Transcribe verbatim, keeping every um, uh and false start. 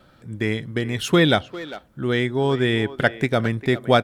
de Venezuela, luego de prácticamente cuatro